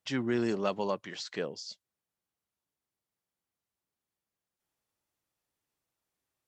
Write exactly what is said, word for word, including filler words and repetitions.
you really level up your skills?